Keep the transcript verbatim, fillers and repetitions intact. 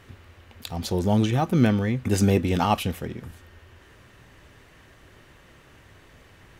Um, so as long as you have the memory, this may be an option for you.